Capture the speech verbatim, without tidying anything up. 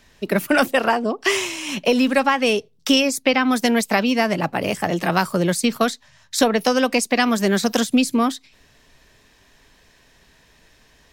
micrófono cerrado. El libro va de qué esperamos de nuestra vida, de la pareja, del trabajo, de los hijos, sobre todo lo que esperamos de nosotros mismos.